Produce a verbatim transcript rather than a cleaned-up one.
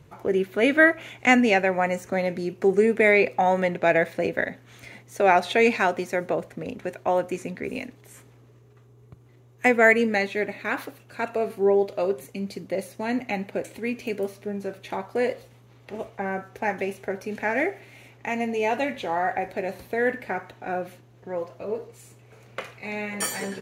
chocolatey flavor, and the other one is going to be blueberry almond butter flavor. So I'll show you how these are both made with all of these ingredients. I've already measured half a cup of rolled oats into this one and put three tablespoons of chocolate uh, plant-based protein powder. And in the other jar, I put a third cup of rolled oats, and I'm